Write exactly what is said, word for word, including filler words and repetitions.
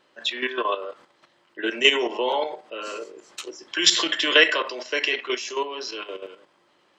nature, le nez au vent, euh, c'est plus structuré quand on fait quelque chose euh,